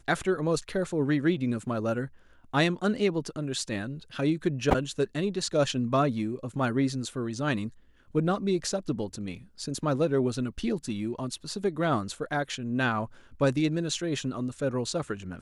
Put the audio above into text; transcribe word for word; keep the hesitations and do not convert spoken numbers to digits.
After a most careful rereading of my letter, I am unable to understand how you could judge that any discussion by you of my reasons for resigning would not be acceptable to me, since my letter was an appeal to you on specific grounds for action now by the administration on the federal suffrage amendment.